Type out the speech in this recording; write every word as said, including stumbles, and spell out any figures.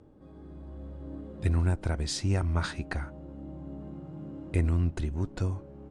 en una travesía mágica, en un tributo